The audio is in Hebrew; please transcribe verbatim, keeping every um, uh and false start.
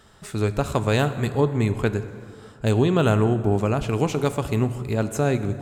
וזו הייתה חוויה מאוד מיוחדת. האירועים הללו בהובלה של ראש אגף החינוך אייל צייג